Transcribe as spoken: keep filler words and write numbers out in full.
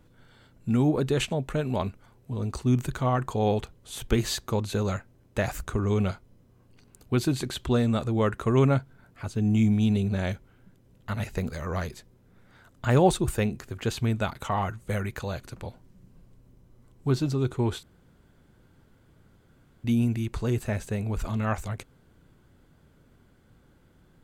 No additional print run will include the card called Space Godzilla Death Corona. Wizards explain that the word Corona has a new meaning now, and I think they're right. I also think they've just made that card very collectible. Wizards of the Coast D and D playtesting with Unearthed